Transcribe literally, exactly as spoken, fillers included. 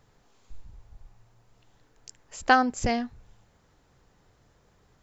станция